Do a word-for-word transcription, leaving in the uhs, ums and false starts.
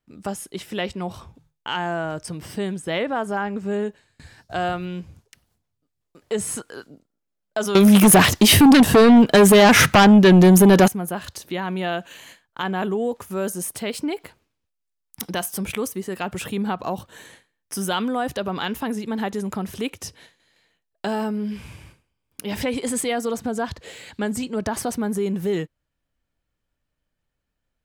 was ich vielleicht noch äh, zum Film selber sagen will, ähm, ist, also wie gesagt, ich finde den Film äh, sehr spannend in dem Sinne, dass man sagt, wir haben ja analog versus Technik, das zum Schluss, wie ich es ja gerade beschrieben habe, auch zusammenläuft, aber am Anfang sieht man halt diesen Konflikt. Ähm, ja, vielleicht ist es eher so, dass man sagt, man sieht nur das, was man sehen will.